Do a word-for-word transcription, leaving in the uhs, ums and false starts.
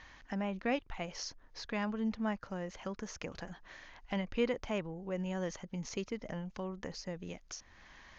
I made great pace, scrambled into my clothes helter-skelter, and appeared at table when the others had been seated and unfolded their serviettes.